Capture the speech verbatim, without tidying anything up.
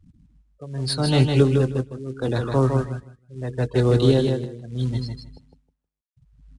Comenzó en el Club Deportivo Calahorra, en la categoría de benjamines.